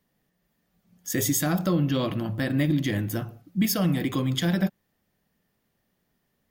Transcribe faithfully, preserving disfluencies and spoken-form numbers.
Se si salta un giorno per negligenza, bisogna ricominciare da